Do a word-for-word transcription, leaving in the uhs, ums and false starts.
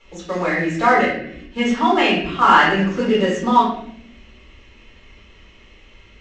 from where he started. His homemade pod included a small